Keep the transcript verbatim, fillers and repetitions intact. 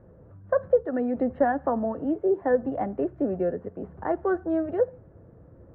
Subscribe to my YouTube channel for more easy, healthy and tasty video recipes. I post new videos